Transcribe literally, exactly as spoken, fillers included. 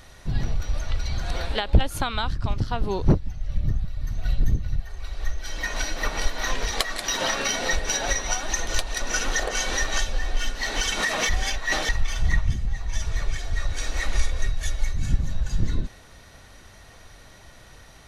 La place Saint-Marc en travaux.